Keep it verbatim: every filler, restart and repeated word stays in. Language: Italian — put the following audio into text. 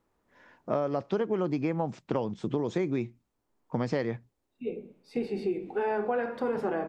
Uh, l'attore quello di Game of Thrones, tu lo segui come serie? Sì, sì, sì, sì. Eh, quale attore sarebbe?